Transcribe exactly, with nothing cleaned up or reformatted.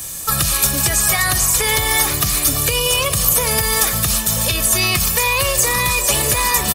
就像是第一次一起飞着爱情的